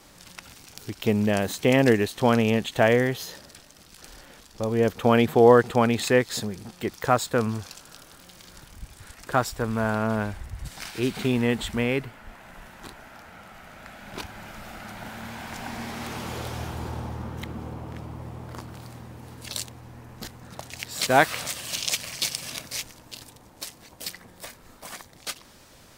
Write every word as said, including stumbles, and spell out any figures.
We can, uh, standard is twenty inch tires, but we have twenty-four, twenty-six, and we can get custom, custom uh, eighteen inch made. Stuck.